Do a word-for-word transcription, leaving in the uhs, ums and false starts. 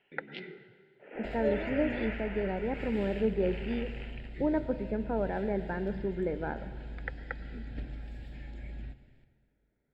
Establecido en Suiza, llegaría a promover desde allí una posición favorable al bando sublevado.